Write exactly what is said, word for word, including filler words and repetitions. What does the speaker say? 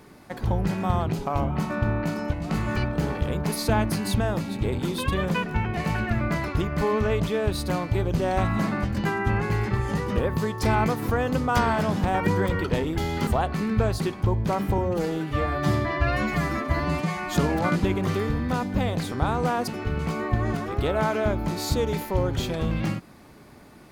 Back home to Mom and Pop. Ain't the sights and smells you get used to. People, they just don't give a damn. But every time a friend of mine will have a drink at eight, flat and busted, book by four a.m. So I'm digging through my pants for my last to get out of the city for a change.